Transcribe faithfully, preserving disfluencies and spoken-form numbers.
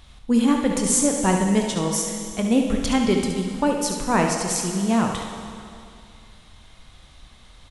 We happened to sit by the Mitchells, and they pretended to be quite surprised to see me out.